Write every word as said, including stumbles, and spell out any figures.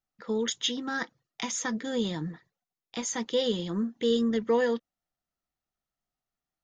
called Gema Esageum, Esageum being the royal